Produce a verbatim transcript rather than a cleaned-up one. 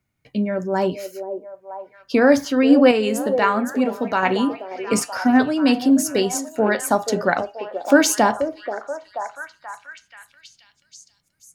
in your life. Here are three ways the Balanced Beautiful Body is currently making space for itself to grow. First up,